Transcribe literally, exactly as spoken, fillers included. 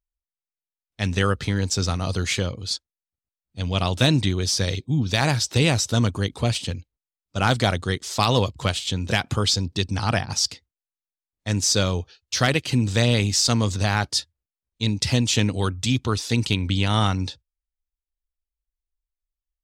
and their appearances on other shows. And what I'll then do is say, ooh, that asked, they asked them a great question, but I've got a great follow-up question that person did not ask. And so try to convey some of that intention or deeper thinking beyond